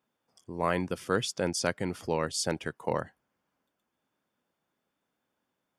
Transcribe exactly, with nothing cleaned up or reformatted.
Line the first and second floor center core.